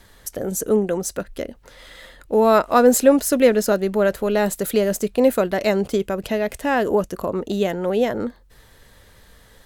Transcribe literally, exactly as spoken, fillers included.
ungdomsböcker. Och av en slump så blev det så att vi båda två läste flera stycken i följd där en typ av karaktär återkom igen och igen.